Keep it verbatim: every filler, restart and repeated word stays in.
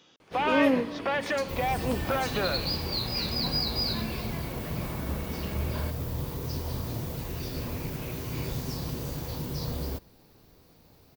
Five mm. special guest treasures.